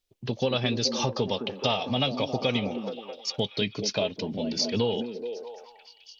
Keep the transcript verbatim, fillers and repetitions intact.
どこら辺ですか？白馬とか、まあなんか他にもスポットいくつかあると思うんですけど、